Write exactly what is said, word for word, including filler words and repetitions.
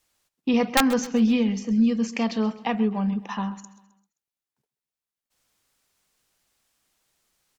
He had done this for years and knew the schedule of everyone who passed.